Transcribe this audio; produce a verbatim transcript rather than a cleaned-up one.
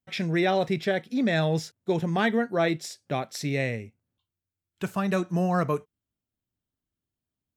reality check emails, go to migrant rights dot c a. To find out more about